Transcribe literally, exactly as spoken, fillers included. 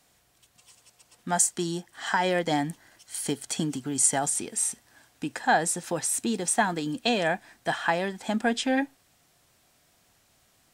must be higher than fifteen degrees Celsius, because for speed of sound in air, the higher the temperature,